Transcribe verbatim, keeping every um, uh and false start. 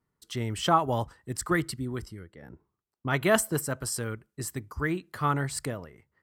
James Shotwell. It's great to be with you again. My guest this episode is the great Connor Skelly.